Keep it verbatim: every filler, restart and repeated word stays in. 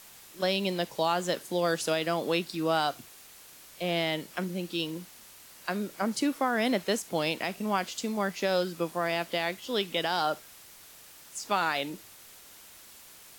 laying in the closet floor so I don't wake you up. And I'm thinking, I'm I'm too far in at this point. I can watch two more shows before I have to actually get up. It's fine.